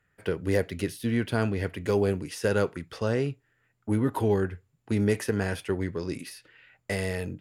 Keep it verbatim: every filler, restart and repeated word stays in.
to, we have to get studio time. We have to go in, we set up, we play, we record, we mix and master, we release. And